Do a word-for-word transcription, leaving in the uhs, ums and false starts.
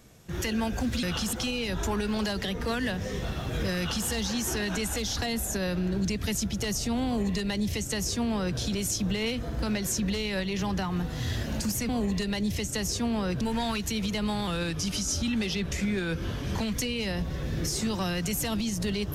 Tellement compliqué pour le monde agricole, euh, qu'il s'agisse des sécheresses euh, ou des précipitations ou de manifestations euh, qui les ciblaient, comme elles ciblaient euh, les gendarmes. Tous ces ou de manifestations, euh, moments ont été évidemment euh, difficiles, mais j'ai pu euh, compter euh, sur euh, des services de l'État